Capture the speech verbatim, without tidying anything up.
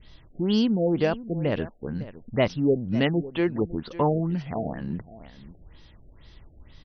He made up the medicine that he administered with his own hand.